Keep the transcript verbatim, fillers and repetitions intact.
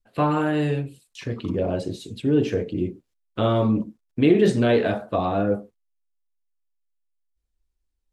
Five, tricky guys. It's it's really tricky. Um, maybe just knight F five.